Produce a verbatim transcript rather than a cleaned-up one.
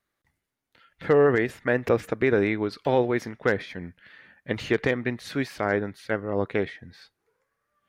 Hervey's mental stability was always in question, and he attempted suicide on several occasions.